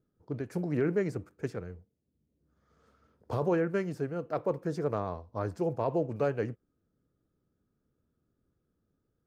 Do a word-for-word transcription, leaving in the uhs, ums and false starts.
근데 중국이 열 명이서 표시가 나요. 바보 열 명이 있으면 딱 봐도 표시가 나. 아, 이쪽은 바보 군단이냐.